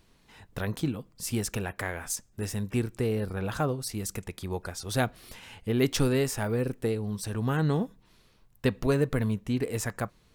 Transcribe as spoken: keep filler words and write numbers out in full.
tranquilo si es que la cagas, de sentirte relajado si es que te equivocas. O sea, el hecho de saberte un ser humano te puede permitir esa capacidad